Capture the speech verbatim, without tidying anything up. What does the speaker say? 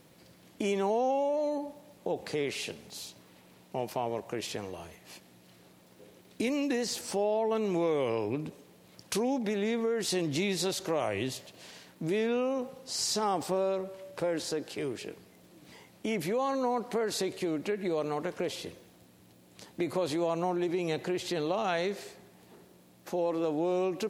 in all occasions of our Christian life. In this fallen world, true believers in Jesus Christ will suffer persecution. If you are not persecuted, you are not a Christian. Because you are not living a Christian life for the world to